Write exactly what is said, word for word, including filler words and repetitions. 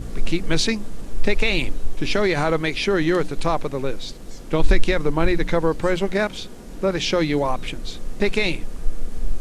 but keep missing? Take AIM to show you how to make sure you're at the top of the list. Don't think you have the money to cover appraisal gaps? Let us show you options. Take AIM.